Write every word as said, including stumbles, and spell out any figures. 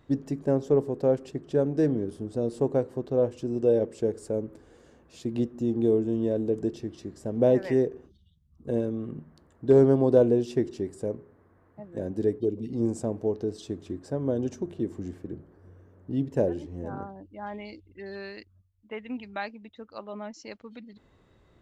bittikten sonra fotoğraf çekeceğim demiyorsun. Sen sokak fotoğrafçılığı da yapacaksan, işte gittiğin gördüğün yerleri de çekeceksen, Evet, belki em, dövme modelleri çekeceksen, evet. yani direkt böyle bir insan portresi çekeceksen bence çok iyi Fujifilm. İyi bir tercih Evet yani. ya yani e, dediğim gibi belki birçok alana şey yapabilir.